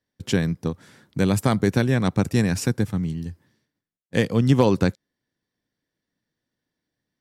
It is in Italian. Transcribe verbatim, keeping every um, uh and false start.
per cento della stampa italiana appartiene a sette famiglie e ogni volta